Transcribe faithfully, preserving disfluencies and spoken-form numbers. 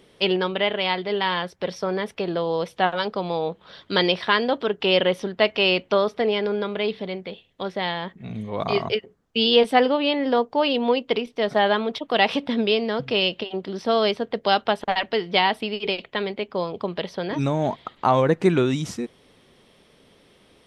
el nombre real de las personas que lo estaban como manejando, porque resulta que todos tenían un nombre diferente. O sea, es- Wow. es- sí, es algo bien loco y muy triste. O sea, da mucho coraje también, ¿no? Que, que incluso eso te pueda pasar, pues ya así directamente con, con personas. No, ahora que lo dices.